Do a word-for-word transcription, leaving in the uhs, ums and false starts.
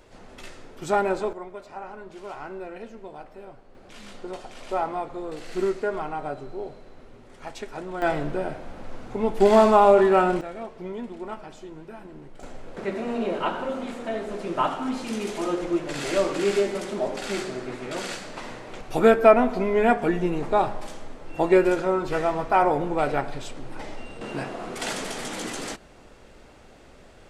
부산에서 그런 거 잘하는 집을 안내를 해준 것 같아요. 그래서 또 아마 그 들을 때 많아가지고 같이 간 모양인데, 그러면 봉화마을이라는 데가 국민 누구나 갈 수 있는 데 아닙니까? 대통령님, 아프로디스타에서 지금 맞불 시위 벌어지고 있는데요. 이에 대해서 좀 어떻게 보고 계세요? 법에 따른 국민의 권리니까 거기에 대해서는 제가 뭐 따로 언급하지 않겠습니다. 네.